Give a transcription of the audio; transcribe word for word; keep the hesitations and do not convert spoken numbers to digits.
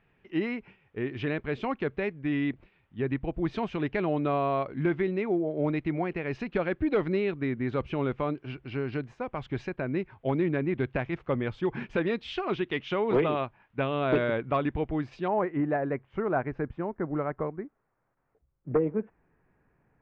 Et, et j'ai l'impression qu'il y a peut-être des, il y a des propositions sur lesquelles on a levé le nez ou on était moins intéressé, qui auraient pu devenir des, des options le fun. Je, je, je dis ça parce que cette année, on est une année de tarifs commerciaux. Ça vient de changer quelque chose oui. dans, dans, euh, dans les propositions et la lecture, la réception que vous leur accordez? Ben écoute,